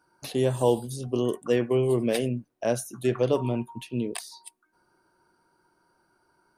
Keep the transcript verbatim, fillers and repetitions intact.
It is unclear how visible they will remain as the development continues.